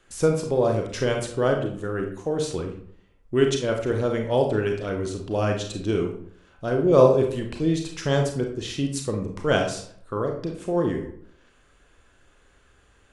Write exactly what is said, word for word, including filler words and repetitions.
Sensible I have transcribed it very coarsely, which after having altered it I was obliged to do. I will, if you please to transmit the sheets from the press, correct it for you.